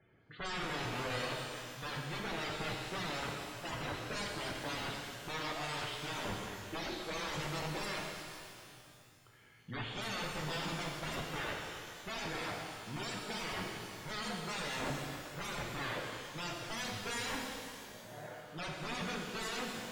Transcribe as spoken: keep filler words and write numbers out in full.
Eternal grace, but given us His Son for His sacrifice for our sins. His Son to the death. Your Son to go to the pulpit. Say that. Your Son has been perfect. Not past sins, not present sins,